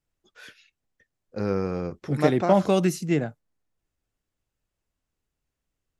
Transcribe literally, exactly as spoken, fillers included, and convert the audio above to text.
Euh, pour Donc, ma elle n'est pas part, encore décidée, là.